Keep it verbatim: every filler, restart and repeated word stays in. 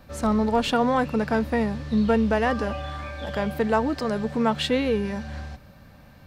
C'est un endroit charmant et qu'on a quand même fait une bonne balade. On a quand même fait de la route, on a beaucoup marché et